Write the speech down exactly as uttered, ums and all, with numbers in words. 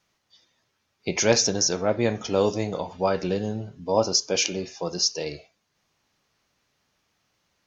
He dressed in his Arabian clothing of white linen bought especially for this day.